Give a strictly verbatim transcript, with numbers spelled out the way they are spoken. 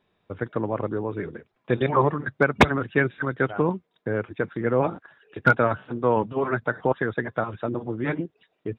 efecto lo más rápido posible. Tenemos ahora un experto en emergencia, ¿no es cierto? Eh, Richard Figueroa, que está trabajando duro en estas cosas, yo sé que está avanzando muy bien, y